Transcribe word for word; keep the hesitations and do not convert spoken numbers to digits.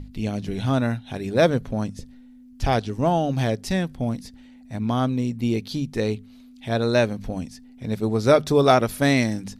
DeAndre Hunter had eleven points. Ty Jerome had ten points. And Mamdi Diakite had eleven points. And if it was up to a lot of fans,